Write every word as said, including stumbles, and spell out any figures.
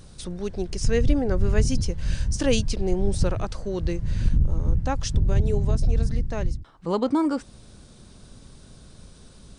Субботники, своевременно вывозите строительный мусор, отходы, так, чтобы они у вас не разлетались. В Лабытнангах